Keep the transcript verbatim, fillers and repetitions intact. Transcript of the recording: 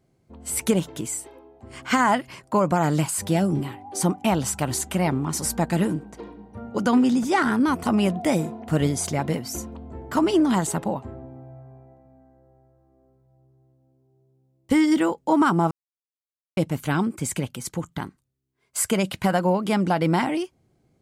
Skräckis. Här går bara läskiga ungar som älskar att skrämmas och spöka runt. Och de vill gärna ta med dig på rysliga bus. Kom in och hälsa på. Pyro och mamma löper fram till skräckisporten. Skräckpedagogen Bloody Mary